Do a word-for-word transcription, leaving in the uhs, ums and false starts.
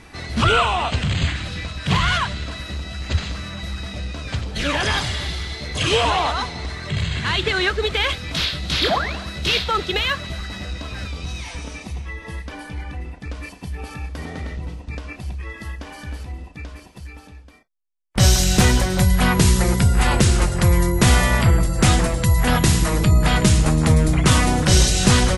相手をよく見て。一本決めよ。